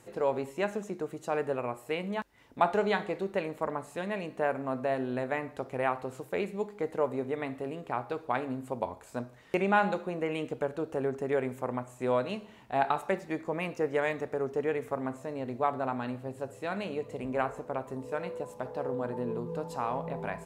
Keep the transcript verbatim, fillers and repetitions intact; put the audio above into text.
trovi sia sul sito ufficiale della rassegna, ma trovi anche tutte le informazioni all'interno dell'evento creato su Facebook, che trovi ovviamente linkato qua in info box. Ti rimando quindi il link per tutte le ulteriori informazioni, eh, aspetto i tuoi commenti ovviamente per ulteriori informazioni riguardo alla manifestazione. Io ti ringrazio per l'attenzione e ti aspetto al Rumore del Lutto. Ciao e a presto.